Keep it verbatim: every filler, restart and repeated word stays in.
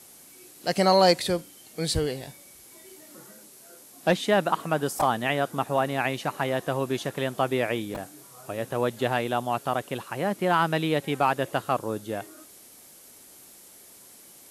لكن الله يكتب ونسويها. الشاب أحمد الصانع يطمح أن يعيش حياته بشكل طبيعي ويتوجه إلى معترك الحياة العملية بعد التخرج.